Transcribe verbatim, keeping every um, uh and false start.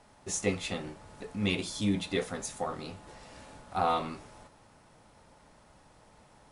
distinction that made a huge difference for me. Um,